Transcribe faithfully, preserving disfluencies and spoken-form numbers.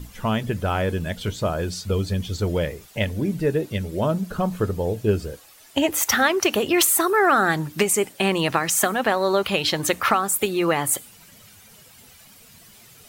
trying to diet and exercise those inches away. And we did it in one comfortable visit. It's time to get your summer on. Visit any of our Sono Bello locations across the U S